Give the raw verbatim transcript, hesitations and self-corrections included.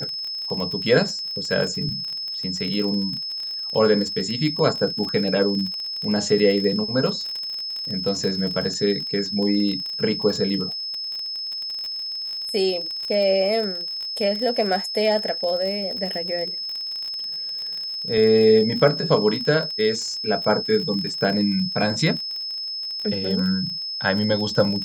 como tú quieras, o sea, sin, sin seguir un orden específico, hasta tú generar un, una serie ahí de números. Entonces me parece que es muy rico ese libro. Sí, ¿qué, qué es lo que más te atrapó de, de Rayuela? Eh, mi parte favorita es la parte donde están en Francia. Uh-huh. Eh, a mí me gusta mucho